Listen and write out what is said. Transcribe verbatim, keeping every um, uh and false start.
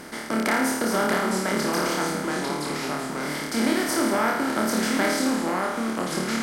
und ganz besondere Momente zu schaffen. Die Liebe zu Worten und zum Sprechen